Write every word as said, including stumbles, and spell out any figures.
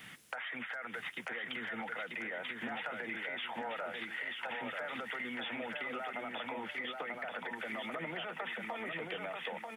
τα συμφέροντα της Κυπριακής Δημοκρατίας, μιας αδελφής χώρας, τα συμφέροντα του ελληνισμού και η Ελλάδα να παρακολουθεί στο κάθε τεκτενόμενο, νομίζω ότι θα συμφωνήσετε με αυτό.